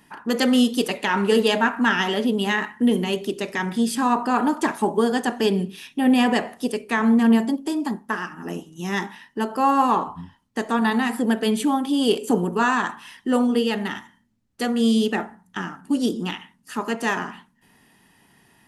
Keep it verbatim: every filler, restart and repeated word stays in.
มันจะมีกิจกรรมเยอะแยะมากมายแล้วทีเนี้ยหนึ่งในกิจกรรมที่ชอบก็นอกจาก cover ก็จะเป็นแนวแนวแบบกิจกรรมแนวแนวเต้นๆต่างๆอะไรอย่างเงี้ยแล้วก็แต่ตอนนั้นน่ะคือมันเป็นช่วงที่สมมุติว่าโรงเรียนน่ะจะมีแบบอ่าผู้หญิงอ่ะเขาก็จะ